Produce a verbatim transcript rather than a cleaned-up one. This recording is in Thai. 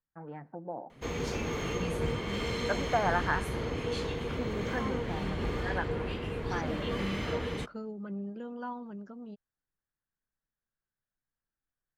ทางเรียนเขาบอกแล้วพี่แต่ล่ะคะคือเพื่อนมีแฟนแล้วแบบไปคือมันเรื่องเล่ามันก็มี